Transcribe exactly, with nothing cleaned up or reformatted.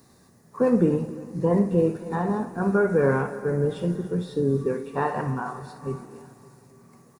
Quimby then gave Hanna-Barbera permission to pursue their cat and mouse idea.